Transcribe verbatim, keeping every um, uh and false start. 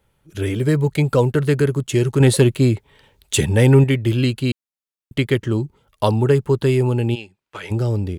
Railway booking counter దగ్గరకు చేరుకునేసరికి చెన్నై నుండి ఢిల్లీకి టిక్కెట్లు అమ్ముడైపోతాయేమోనని భయంగా ఉంది.